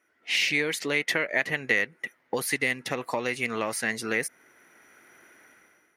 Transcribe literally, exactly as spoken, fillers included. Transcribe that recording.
Shears later attended Occidental College in Los Angeles.